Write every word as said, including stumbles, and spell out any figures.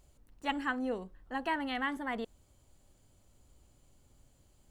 ยังทำอยู่แล้วแกเป็นไงบ้างสบายดี